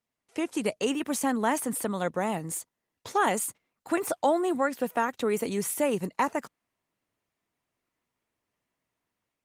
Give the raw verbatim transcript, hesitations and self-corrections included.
fifty to eighty percent less than similar brands. Plus, Quince only works with factories that use safe and ethical